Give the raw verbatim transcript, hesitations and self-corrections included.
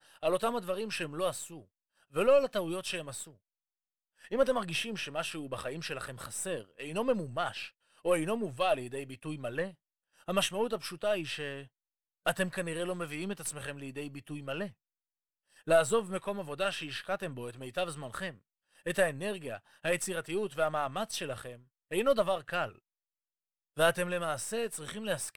על אותם הדברים שהם לא עשו, ולא על הטעויות שהם עשו. אם אתם מרגישים שמשהו בחיים שלכם חסר, אינו ממומש, או אינו מובא לידי ביטוי מלא, המשמעות הפשוטה היא שאתם כנראה לא מביאים את עצמכם לידי ביטוי מלא. לעזוב מקום עבודה שהשקעתם בו את מיטב זמנכם, את האנרגיה, היצירתיות והמאמץ שלכם, אינו דבר קל. ואתם למעשה צריכים להסכים